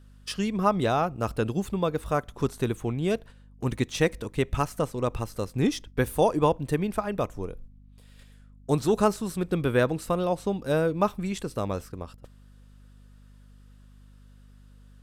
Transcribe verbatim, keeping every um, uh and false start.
geschrieben haben, ja, nach der Rufnummer gefragt, kurz telefoniert und gecheckt, okay, passt das oder passt das nicht, bevor überhaupt ein Termin vereinbart wurde. Und so kannst du es mit einem Bewerbungsfunnel auch so äh, machen, wie ich das damals gemacht habe.